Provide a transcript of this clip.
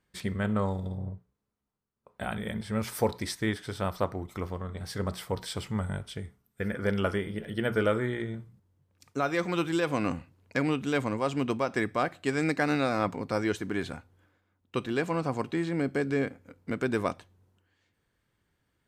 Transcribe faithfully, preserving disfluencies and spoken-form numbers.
ενισχυμένο ενισχυμένος φορτιστής, ξέρεις, αυτά που κυκλοφορούν, η ασύρμα της φόρτισης, ας πούμε, έτσι. Δεν, δεν, δηλαδή, γίνεται δηλαδή... Δηλαδή έχουμε το τηλέφωνο, έχουμε το τηλέφωνο, βάζουμε το battery pack και δεν είναι κανένα από τα δύο στην πρίζα. Το τηλέφωνο θα φορτίζει με πέντε, με πέντε βατ.